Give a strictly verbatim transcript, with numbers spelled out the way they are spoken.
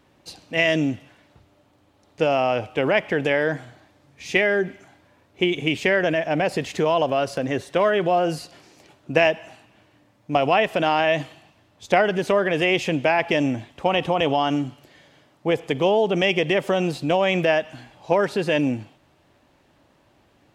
And the director there shared, he, he shared a, a message to all of us, and his story was that my wife and I started this organization back in twenty twenty-one with the goal to make a difference, knowing that horses and